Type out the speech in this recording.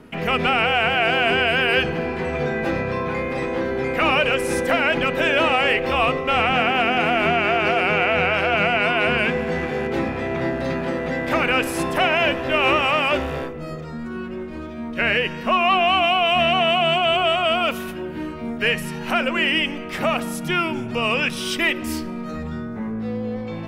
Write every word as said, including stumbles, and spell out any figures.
Man gotta stand up like a man. Gotta stand up. Take off this Halloween costume bullshit.